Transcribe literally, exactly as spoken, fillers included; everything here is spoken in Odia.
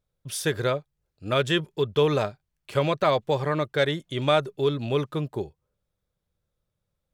ଖୁବ୍ ଶୀଘ୍ର, ନଜିବ୍ ଉଦ୍-ଦୌଲା କ୍ଷମତା ଅପହରଣକାରୀ ଇମାଦ୍ ଉଲ୍-ମୁଲ୍କ୍‌ଙ୍କୁ